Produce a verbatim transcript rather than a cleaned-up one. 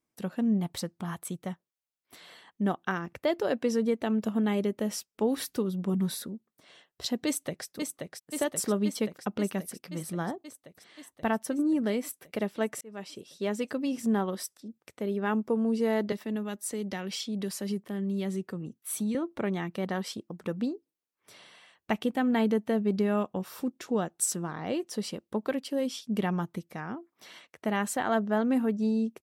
trochu nepředplácíte. No a k této epizodě tam toho najdete spoustu z bonusů. Přepis textu, set slovíček v aplikaci Quizlet, pracovní list k reflexi vašich jazykových znalostí, který vám pomůže definovat si další dosažitelný jazykový cíl pro nějaké další období. Taky tam najdete video o Futur dva, což je pokročilejší gramatika, která se ale velmi hodí k